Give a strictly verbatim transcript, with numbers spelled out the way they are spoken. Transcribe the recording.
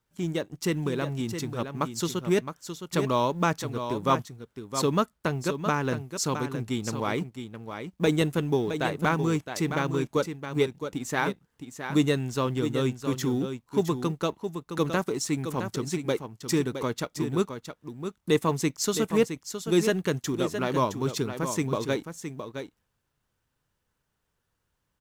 ghi nhận trên mười lăm nghìn trường hợp mắc sốt xuất huyết, trong đó ba trường hợp tử vong. Số mắc tăng gấp ba lần so với cùng kỳ năm ngoái. Bệnh nhân phân bổ tại ba mươi trên ba mươi quận, huyện, thị xã. Nguyên nhân do nhiều nơi cư trú, khu vực công cộng, công tác vệ sinh phòng chống dịch bệnh chưa được coi trọng đúng mức. Để phòng dịch sốt xuất huyết, người dân cần chủ động loại bỏ môi trường phát sinh bọ gậy.